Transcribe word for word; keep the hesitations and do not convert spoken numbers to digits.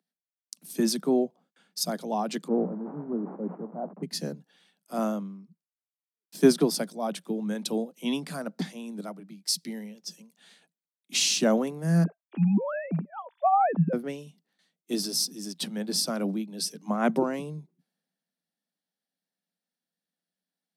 physical, psychological, and this is where the sociopath kicks in. Um, physical, psychological, mental, any kind of pain that I would be experiencing, showing that of me is a, is a tremendous sign of weakness that my brain